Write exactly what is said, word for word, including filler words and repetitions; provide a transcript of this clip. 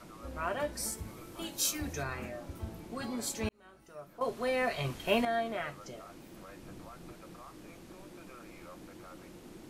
Products, a chew dryer, Wooden Stream Outdoor Footwear, and Canine Active.